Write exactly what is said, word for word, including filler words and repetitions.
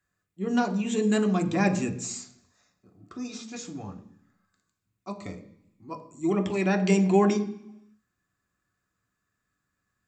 You're not using none of my gadgets. Please, just one. Okay. You want to play that game, Gordy?